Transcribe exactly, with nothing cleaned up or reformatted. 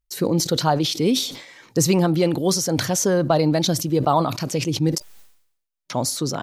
für uns total wichtig. Deswegen haben wir ein großes Interesse bei den Ventures, die wir bauen, auch tatsächlich mit Chance zu sein.